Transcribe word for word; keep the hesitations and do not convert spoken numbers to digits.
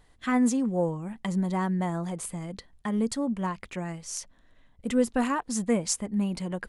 Hansi wore, as Madame Mel had said, a little black dress. It was perhaps this that made her look